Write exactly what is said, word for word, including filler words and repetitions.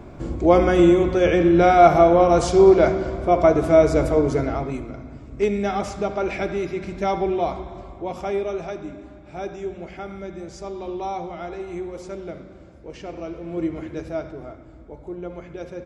ومن يطع الله ورسوله فقد فاز فوزا عظيما. إن أصدق الحديث كتاب الله، وخير الهدي هدي محمد صلى الله عليه وسلم، وشر الأمور محدثاتها، وكل محدثة